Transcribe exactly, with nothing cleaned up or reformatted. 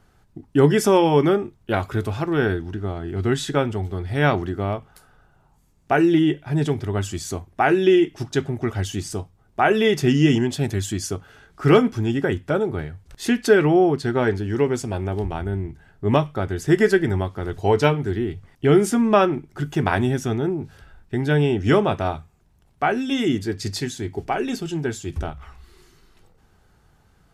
여기서는 야 그래도 하루에 우리가 여덟 시간 정도는 해야 우리가 빨리 한예종 들어갈 수 있어. 빨리 국제 콩쿠르 갈 수 있어. 빨리 제이의 이민찬이 될 수 있어. 그런 분위기가 있다는 거예요. 실제로 제가 이제 유럽에서 만나본 많은 음악가들, 세계적인 음악가들, 거장들이 연습만 그렇게 많이 해서는 굉장히 위험하다. 빨리 이제 지칠 수 있고 빨리 소진될 수 있다.